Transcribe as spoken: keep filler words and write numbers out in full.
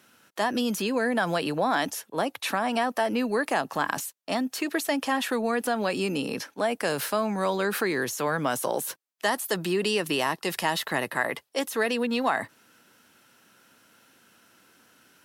That means you earn on what you want, like trying out that new workout class, and two percent cash rewards on what you need, like a foam roller for your sore muscles. That's the beauty of the Active Cash credit card. It's ready when you are.